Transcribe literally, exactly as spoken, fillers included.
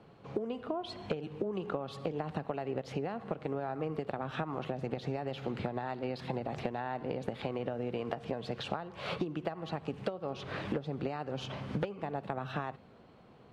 únicos. El únicos enlaza con la diversidad porque nuevamente trabajamos las diversidades funcionales, generacionales, de género, de orientación sexual. Invitamos a que todos los empleados vengan a trabajar